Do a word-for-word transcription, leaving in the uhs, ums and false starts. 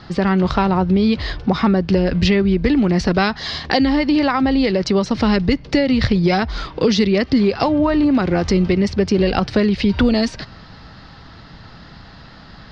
وزير النخاع العظمي محمد البجاوي بالمناسبة أن هذه العملية التي وصفها بالتاريخية أجريت لأول مرة بالنسبة للأطفال في تونس